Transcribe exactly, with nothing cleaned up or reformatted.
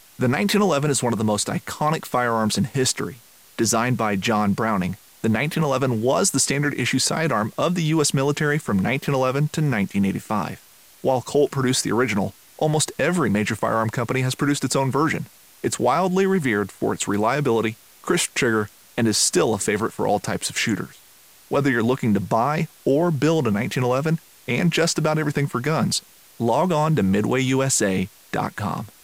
The nineteen eleven is one of the most iconic firearms in history. Designed by John Browning, the nineteen eleven was the standard issue sidearm of the U S military from nineteen eleven to nineteen eighty-five. While Colt produced the original, almost every major firearm company has produced its own version. It's wildly revered for its reliability, crisp trigger, and is still a favorite for all types of shooters. Whether you're looking to buy or build a nineteen eleven and just about everything for guns, log on to midway U S A dot com.